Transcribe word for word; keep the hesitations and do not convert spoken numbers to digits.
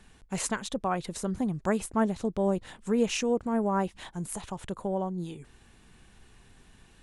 I snatched a bite of something, embraced my little boy, reassured my wife, and set off to call on you.